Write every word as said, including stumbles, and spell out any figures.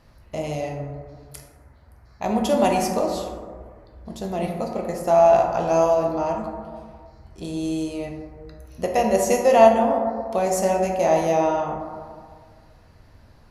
Eh, hay muchos mariscos, muchos mariscos porque está al lado del mar y depende, si es verano puede ser de que haya